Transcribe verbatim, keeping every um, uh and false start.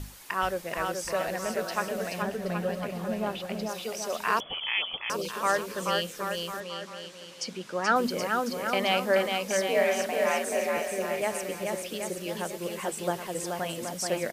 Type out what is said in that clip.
out of it. I was so, and I remember talking to my husband and going like, oh my gosh, I just feel so absolutely hard for me, for me, to be grounded. And I heard, and I heard, yes, because a piece of you has has left this plane, so you're